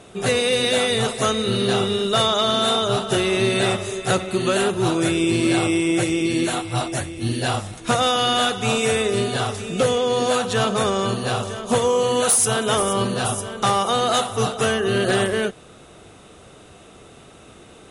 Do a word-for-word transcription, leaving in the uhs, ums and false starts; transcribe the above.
अकबर हुई हादिए दो जहां हो सलाम आप पर।